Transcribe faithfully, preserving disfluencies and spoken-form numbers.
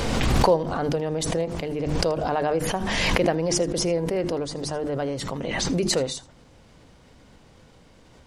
con Antonio Mestre, el director, a la cabeza, que también es el presidente de todos los empresarios del Valle de Escombreras. Dicho eso,